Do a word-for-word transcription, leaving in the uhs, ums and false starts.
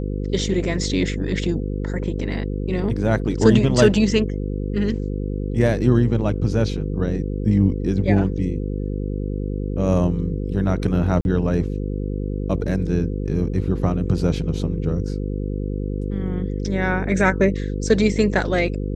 issued against you if you if you partake in it, you know? Exactly. So or do, even so like, do you think mm-hmm. yeah, or even like possession, right? You it yeah. won't be um you're not gonna have your life upended if, if you're found in possession of some drugs. Mm, yeah, exactly. So do you think that like